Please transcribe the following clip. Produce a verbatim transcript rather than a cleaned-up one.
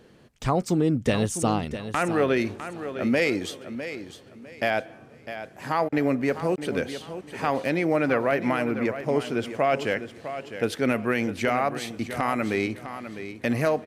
Councilman Dennis Zine. I'm really, I'm really amazed, amazed at at how anyone would be opposed to this, how anyone in their right mind would be opposed to this project that's going to bring jobs, economy, and help